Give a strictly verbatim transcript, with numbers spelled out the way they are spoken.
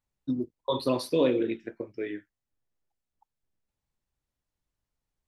Conto una storia, quelle che ti racconto io.